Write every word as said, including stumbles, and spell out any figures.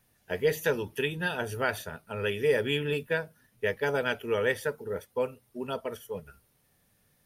Aquesta doctrina es basa en la idea bíblica que a cada naturalesa correspon una persona.